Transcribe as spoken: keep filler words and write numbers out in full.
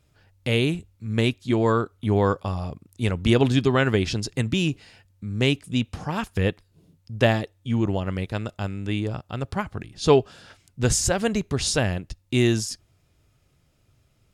A, make your, your uh, you know, be able to do the renovations, and B, make the profit that you would want to make on the on the uh, on the property. So the seventy percent is